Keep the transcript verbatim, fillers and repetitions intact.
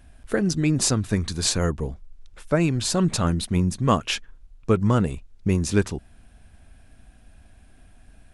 Friends mean something to the cerebral. Fame sometimes means much, but money means little.